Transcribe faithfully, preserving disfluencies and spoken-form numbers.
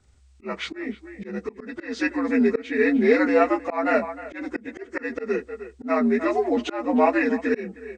லக்ஷ்மி, எனக்கு பிடித்த இசைக்குழுவின் நிகழ்ச்சியை நேரடியாக காண எனக்கு டிக்கெட் கிடைத்தது. நான் மிகவும் உற்சாகமாக இருக்கிறேன்.